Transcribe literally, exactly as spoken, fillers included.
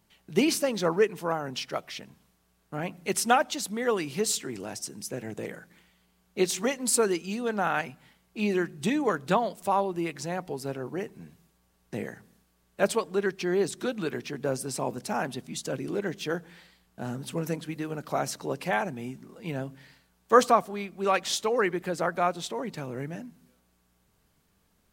These things are written for our instruction, right? It's not just merely history lessons that are there. It's written so that you and I either do or don't follow the examples that are written there. That's what literature is. Good literature does this all the time. If you study literature, um, it's one of the things we do in a classical academy. You know, first off, we, we like story because our God's a storyteller, amen?